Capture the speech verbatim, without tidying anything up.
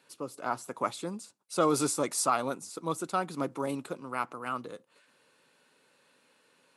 supposed to ask the questions. So it was just like silence most of the time because my brain couldn't wrap around it.